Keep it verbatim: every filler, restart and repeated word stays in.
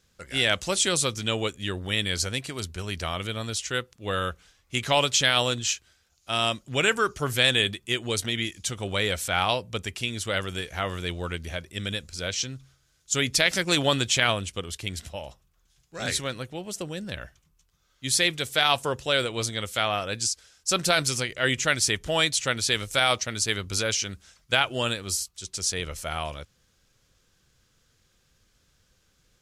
Okay. Yeah, plus you also have to know what your win is. I think it was Billy Donovan on this trip where he called a challenge. Um, whatever it prevented, it was maybe it took away a foul, but the Kings, however they, however they worded, had imminent possession. So he technically won the challenge, but it was Kings ball. Right. I just went like, what was the win there? You saved a foul for a player that wasn't going to foul out. I just sometimes it's like, are you trying to save points, trying to save a foul, trying to save a possession? That one, it was just to save a foul. And I,